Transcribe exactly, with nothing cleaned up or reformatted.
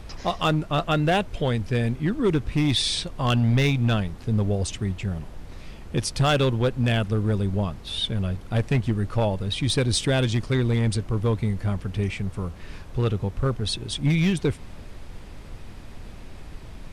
Uh, on uh, on that point, then, you wrote a piece on May ninth in the Wall Street Journal. It's titled, What Nadler Really Wants, and I, I think you recall this. You said his strategy clearly aims at provoking a confrontation for political purposes. You used the